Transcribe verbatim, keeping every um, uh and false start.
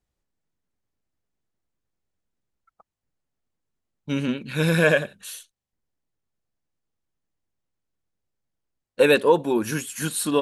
Hı hı. Evet, o bu. Jutsu